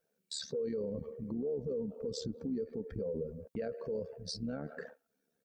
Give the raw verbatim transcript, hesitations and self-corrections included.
swoją głowę posypuje popiołem jako znak